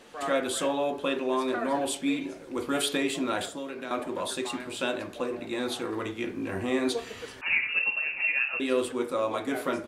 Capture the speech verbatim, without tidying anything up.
Tried the solo, played along at normal speed with Riff Station, and I slowed it down to about sixty percent and played it again so everybody get it in their hands. Videos with uh, my good friend